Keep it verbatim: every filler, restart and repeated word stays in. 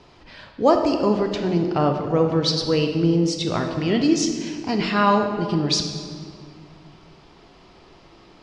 what the overturning of Roe versus Wade means to our communities, and how we can respond.